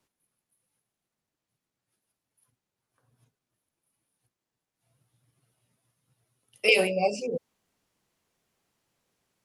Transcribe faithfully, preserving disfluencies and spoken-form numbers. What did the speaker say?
Eu imagino.